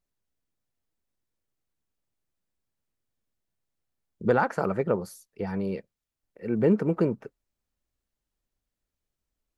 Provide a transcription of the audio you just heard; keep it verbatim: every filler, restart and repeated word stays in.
بالعكس على فكرة، بس يعني البنت ممكن ت...